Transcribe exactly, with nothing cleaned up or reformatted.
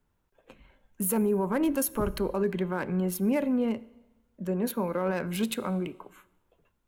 Zamiłowanie do sportu odgrywa niezmiernie doniosłą rolę w życiu Anglików.